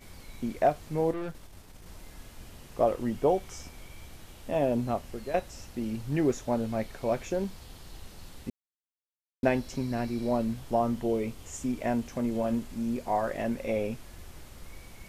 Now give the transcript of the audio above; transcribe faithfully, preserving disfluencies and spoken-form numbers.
E F motor. Got it rebuilt. And not forget the newest one in my collection, the nineteen ninety-one Lawn Boy C M twenty-one E R M A.